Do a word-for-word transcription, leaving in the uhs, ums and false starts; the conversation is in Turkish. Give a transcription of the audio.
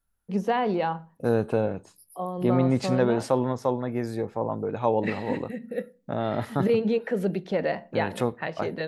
Güzel ya. Evet, evet. Ondan Geminin içinde böyle sonra sallana sallana geziyor falan, böyle havalı havalı. Ha. zengin kızı bir kere Evet, yani çok her şeyden